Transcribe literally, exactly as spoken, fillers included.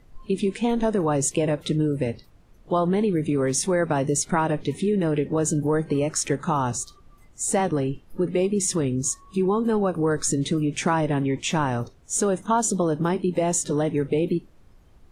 if you can't otherwise get up to move it. While many reviewers swear by this product, a few note it wasn't worth the extra cost. Sadly, with baby swings, you won't know what works until you try it on your child, so if possible it might be best to let your baby